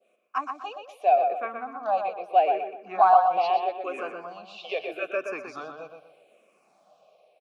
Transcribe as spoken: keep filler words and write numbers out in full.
I think so. If I remember right, it was like yeah. Wild Magic was unleashed. Yeah, because that, that's exactly.